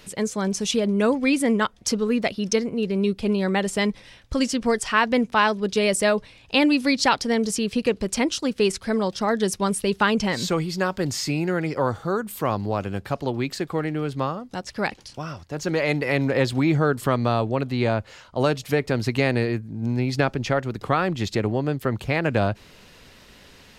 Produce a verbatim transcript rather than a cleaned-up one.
insulin, so she had no reason not to believe that he didn't need a new kidney or medicine. Police reports have been filed with J S O, and we've reached out to them to see if he could potentially face criminal charges once they find him. So he's not been seen or any or heard from, what, in a couple of weeks, according to his mom? That's correct. Wow, that's amazing. And, and as we heard from uh, one of the uh, alleged victims, again, uh, he's not been charged with a crime just yet, a woman from Canada.